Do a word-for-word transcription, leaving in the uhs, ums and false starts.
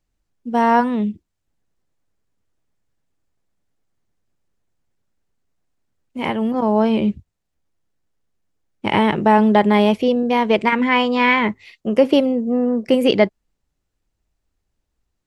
Vâng, dạ đúng rồi. Dạ, vâng, đợt này phim à, Việt Nam hay nha. Cái phim ừm, kinh dị đợt